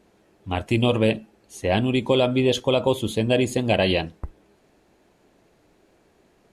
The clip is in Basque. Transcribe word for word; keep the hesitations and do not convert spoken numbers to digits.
Martin Orbe, Zeanuriko Lanbide Eskolako zuzendari zen garaian.